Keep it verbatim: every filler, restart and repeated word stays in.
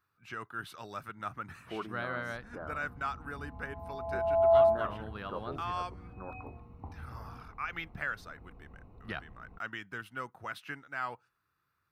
Joker's eleven nominations. Right, right, right. That I've not really paid full attention to. Oh, no, all the other ones. Um, Snorkel. I mean, Parasite would be, would yeah. be mine. I mean, there's no question. Now,